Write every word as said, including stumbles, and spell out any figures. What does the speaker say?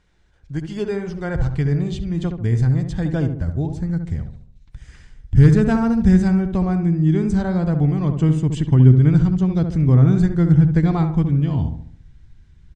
느끼게 되는 순간에 받게 되는 심리적 내상의 차이가 있다고 생각해요. 배제당하는 대상을 떠맡는 일은 살아가다 보면 어쩔 수 없이 걸려드는 함정 같은 거라는 생각을 할 때가 많거든요.